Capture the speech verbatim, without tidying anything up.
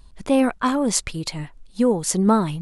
But they are ours, Peter, yours and mine.